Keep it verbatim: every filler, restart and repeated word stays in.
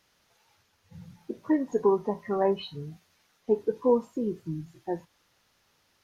The principal decorations take the four seasons as